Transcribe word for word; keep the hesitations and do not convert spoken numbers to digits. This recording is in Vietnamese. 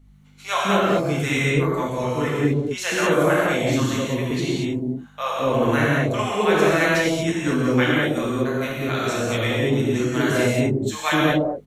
Khi họ nằm không khí tế và có cầu vô địch thì giải đấu phải đăng ký giao dịch đến cái gì ở mùa này câu lạc bộ Argentina chi tiết được mạnh mẽ ở các em ở giải bóng đá điện tử Brazil. Dù vậy